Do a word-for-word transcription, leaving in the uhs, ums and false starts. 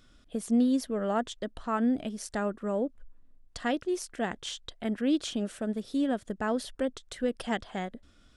His knees were lodged upon a stout rope, tightly stretched and reaching from the heel of the bowsprit to a cathead.